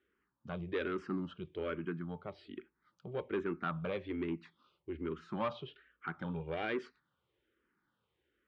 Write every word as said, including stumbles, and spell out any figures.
da liderança num escritório de advocacia. Eu vou apresentar brevemente os meus sócios. Raquel Novaes,